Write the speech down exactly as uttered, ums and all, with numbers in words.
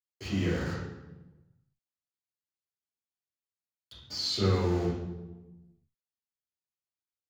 here. So